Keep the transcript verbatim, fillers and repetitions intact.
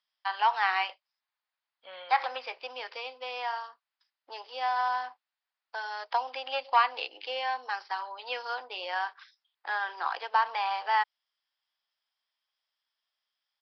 uh, lo ngại. Ừ. Chắc là mình sẽ tìm hiểu thêm về uh, những cái uh, uh, thông tin liên quan đến cái uh, mạng xã hội nhiều hơn để uh, uh, nói cho ba mẹ và